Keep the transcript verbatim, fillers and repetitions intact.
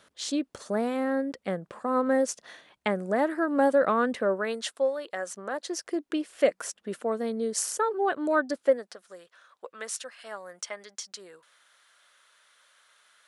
She planned and promised and led her mother on to arrange fully as much as could be fixed before they knew somewhat more definitively what Mister Hale intended to do.